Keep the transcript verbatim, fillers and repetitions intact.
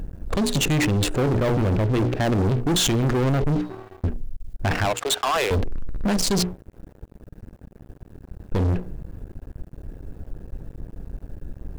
Constitutions for the government of the Academy were soon drawn up and a house was hired. Messrs.